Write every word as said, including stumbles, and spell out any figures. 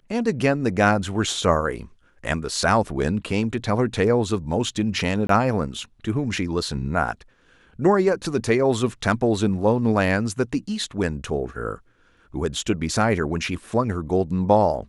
And again the gods were sorry, and the south wind came to tell her tales of most enchanted islands, to whom she listened not, nor yet to the tales of temples in lone lands that the east wind told her, who had stood beside her when she flung her golden ball,